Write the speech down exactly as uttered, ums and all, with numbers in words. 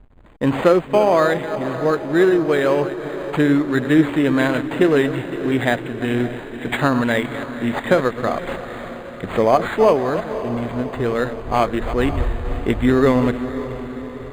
And so far, it has worked really well to reduce the amount of tillage we have to do to terminate these cover crops. It's a lot slower than using a tiller, obviously. If you're going to